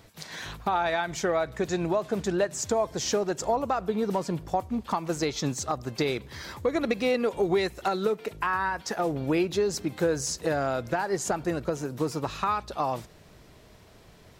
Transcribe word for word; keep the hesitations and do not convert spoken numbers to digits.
Hi, I'm Sharad Kuttan. Welcome to Let's Talk, the show that's all about bringing you the most important conversations of the day. We're going to begin with a look at uh, wages because uh, that is something that goes, that goes to the heart of